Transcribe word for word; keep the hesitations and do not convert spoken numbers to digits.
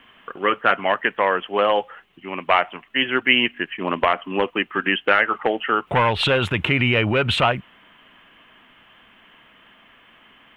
roadside markets are as well. If you want to buy some freezer beef, if you want to buy some locally produced agriculture. Quarles says the K D A website